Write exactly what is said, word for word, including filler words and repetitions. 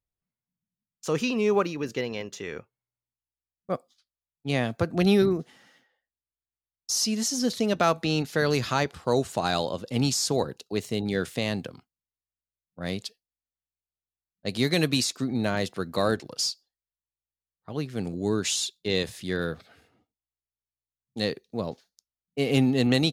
So he knew what he was getting into. Well, yeah, but when you... See, this is the thing about being fairly high profile of any sort within your fandom, right? Like, you're going to be scrutinized regardless. Probably even worse if you're... Well, in, in many